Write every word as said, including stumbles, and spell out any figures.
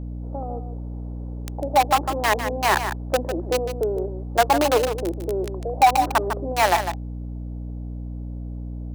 ครูคงต้องทำงานที่เนี่ยจนถึงสิ้นปีแล้วก็ไม่รู้อีกกี่ปีครูคงต้องทำที่เนี่ยแหละ